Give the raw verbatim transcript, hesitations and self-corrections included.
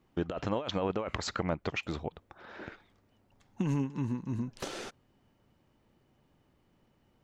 віддати належне, але давай про Сакраменто трошки згодом. Угу, угу, угу.